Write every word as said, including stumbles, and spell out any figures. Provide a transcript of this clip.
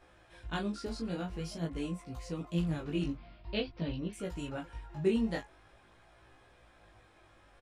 anunció su nueva fecha de inscripción en abril. Esta iniciativa brinda